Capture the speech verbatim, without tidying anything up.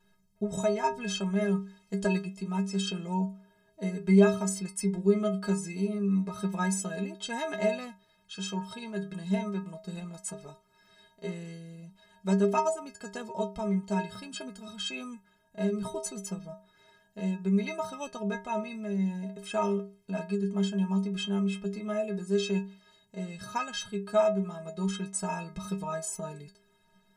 הוא חייב לשמר את הלגיטימציה שלו ביחס לציבורים מרכזיים בחברה הישראלית, שהם אלה ששולחים את בניהם ובנותיהם לצבא. והדבר הזה מתכתב עוד פעם עם תהליכים שמתרחשים מחוץ לצבא. במילים אחרות, הרבה פעמים אפשר להגיד את מה שאני אמרתי בשני המשפטים האלה, בזה שחלה שחיקה במעמדו של צה"ל בחברה הישראלית.